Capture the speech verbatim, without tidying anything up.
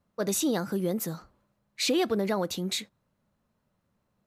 我的信仰和原则，谁也不能让我停止。